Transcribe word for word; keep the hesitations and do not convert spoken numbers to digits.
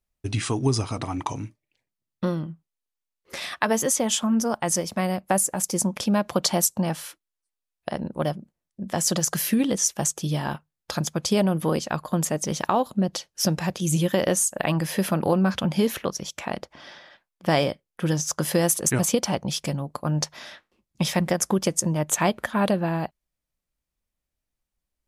die Verursacher drankommen. Mhm. Aber es ist ja schon so, also ich meine, was aus diesen Klimaprotesten erf- oder was so das Gefühl ist, was die ja transportieren und wo ich auch grundsätzlich auch mit sympathisiere, ist ein Gefühl von Ohnmacht und Hilflosigkeit, weil du das Gefühl hast, es ja. passiert halt nicht genug. Und ich fand ganz gut, jetzt in der Zeit gerade war